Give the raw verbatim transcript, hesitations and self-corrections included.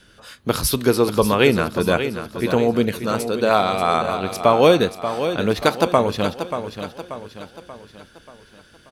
בחסות גזוז במרינה, אתה יודע, פתאום רובי נכנס, אתה יודע, הרצפה רועדת, אני לא אשכח את הפעם ראשונה.